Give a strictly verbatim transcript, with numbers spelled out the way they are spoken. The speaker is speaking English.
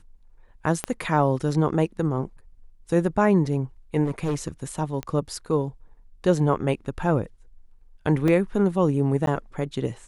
As the cowl does not make the monk, so the binding, in the case of the Savile Club School, does not make the poet, and we open the volume without prejudice.